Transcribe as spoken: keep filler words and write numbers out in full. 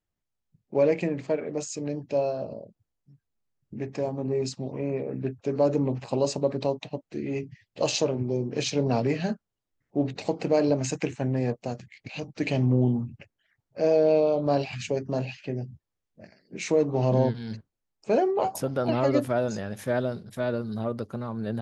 ولكن الفرق بس ان انت بتعمل ايه اسمه ايه بت... بعد ما بتخلصها بقى بتقعد تحط ايه، تقشر ال- القشر من عليها، وبتحط بقى اللمسات الفنية بتاعتك، تحط كمون، آه ملح، شوية ملح كده، شوية بهارات، امم. فاهم بقى تصدق النهارده حاجات. فعلا، يعني فعلا فعلا النهارده كانوا عاملين